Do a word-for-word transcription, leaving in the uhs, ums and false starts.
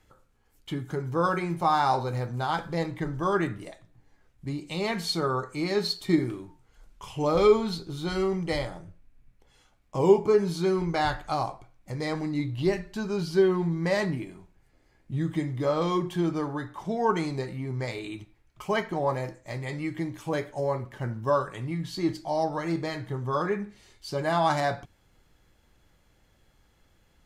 to converting files that have not been converted yet, the answer is to close Zoom down, open Zoom back up, and then when you get to the Zoom menu, you can go to the recording that you made, click on it, and then you can click on convert. And you can see it's already been converted. So now I have